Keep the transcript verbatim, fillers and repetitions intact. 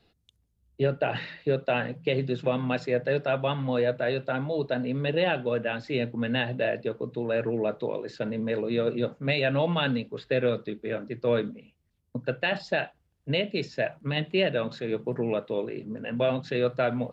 jotain, jotain kehitysvammaisia tai jotain vammoja tai jotain muuta, niin me reagoidaan siihen, kun me nähdään, että joku tulee rullatuolissa, niin meillä on jo, jo meidän oma niin kuin stereotypiointi toimii. Mutta tässä netissä, mä en tiedä, onko se joku rullatuoli-ihminen, vai onko se jotain